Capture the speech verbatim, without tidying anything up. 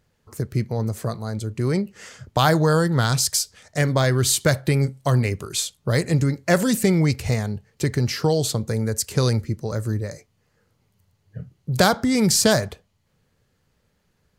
that people on the front lines are doing by wearing masks and by respecting our neighbors, right? And doing everything we can to control something that's killing people every day. Yep. That being said,